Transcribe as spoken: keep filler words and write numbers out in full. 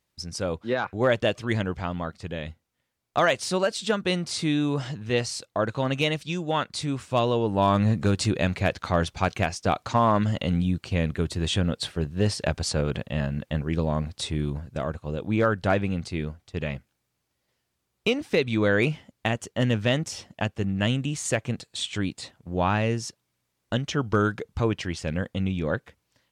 And so yeah. we're at that three hundred pound mark today. All right, so let's jump into this article. And again, if you want to follow along, go to m cat cars podcast dot com and you can go to the show notes for this episode and, and read along to the article that we are diving into today. In February, at an event at the ninety-second Street Wise Unterberg Poetry Center in New York,